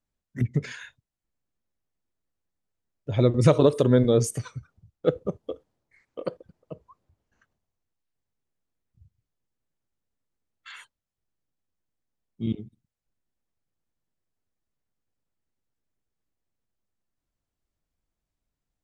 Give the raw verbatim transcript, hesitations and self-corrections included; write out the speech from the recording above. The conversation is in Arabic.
احنا بناخد اكتر منه يا اسطى. مم.